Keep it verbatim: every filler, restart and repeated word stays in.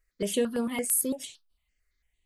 Deixa eu ver um recente.